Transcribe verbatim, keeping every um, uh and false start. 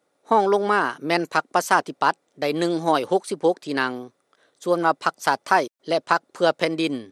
ห้องลงมาแม่นพรรคประชาธิปัตย์ได้หนึ่งร้อยหกสิบหกที่นั่งส่วนว่าพรรคชาติไทยและพรรคเพื่อแผ่นดิน